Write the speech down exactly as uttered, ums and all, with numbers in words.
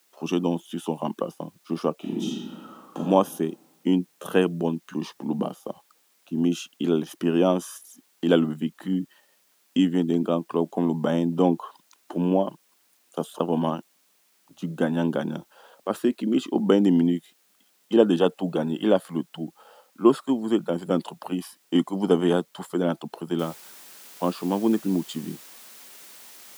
projet donc sur son remplaçant, Joshua Kimmich. Pour moi, c'est une très bonne pioche pour le Barça. Kimmich, il a l'expérience, il a le vécu, il vient d'un grand club comme le Bayern. Donc, pour moi, ça sera vraiment du gagnant-gagnant. Parce que Kimmich, au Bayern de Munich, il a déjà tout gagné, il a fait le tout. Lorsque vous êtes dans cette entreprise et que vous avez tout fait dans l'entreprise là, franchement, vous n'êtes plus motivé.